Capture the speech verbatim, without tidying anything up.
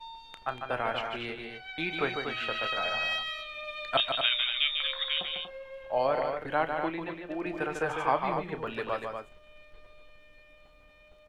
अंतर्राष्ट्रीय T twenty शतक आया और विराट कोहली ने पूरी तरह से हावी होकर बल्लेबाजी